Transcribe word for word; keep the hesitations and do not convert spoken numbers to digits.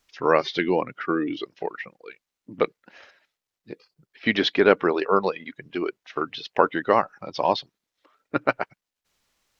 for us to go on a cruise, unfortunately. But if you just get up really early, you can do it for just park your car. That's awesome.